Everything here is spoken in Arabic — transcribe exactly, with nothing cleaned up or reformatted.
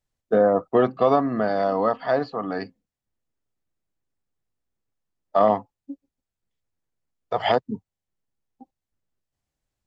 ده كرة قدم آه، واقف حارس ولا ايه؟ اه. طب حلو.